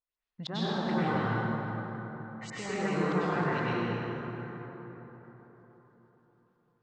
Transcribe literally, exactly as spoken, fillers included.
Jump three. Stereography.